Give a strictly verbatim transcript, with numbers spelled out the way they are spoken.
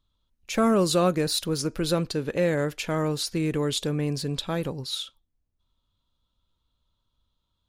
Charles August was the presumptive heir of Charles Theodore's domains and titles.